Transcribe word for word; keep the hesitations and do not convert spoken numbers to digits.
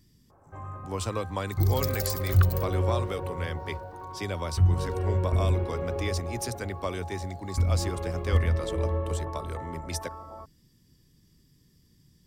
Voin sanoa, että mä oon niin onneksi niin paljon valveutuneempi siinä vaiheessa, kun se rumpa alkoi. Että mä tiesin itsestäni paljon, tiesin niin niistä asioista ihan teoriatasolla tosi paljon, mistä